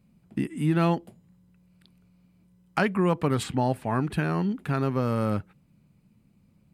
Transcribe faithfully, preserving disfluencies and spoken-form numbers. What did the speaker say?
Y- you know, I grew up in a small farm town, kind of a